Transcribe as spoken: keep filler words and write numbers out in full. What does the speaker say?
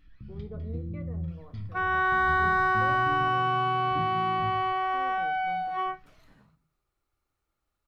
오히려 읽게 되는 것 같아요.